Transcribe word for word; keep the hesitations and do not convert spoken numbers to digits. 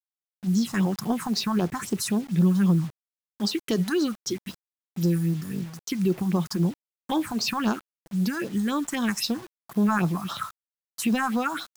différentes en fonction de la perception de l'environnement. Ensuite, tu as deux autres types de, de, de, types de comportements en fonction là, de l'interaction qu'on va avoir. Tu vas avoir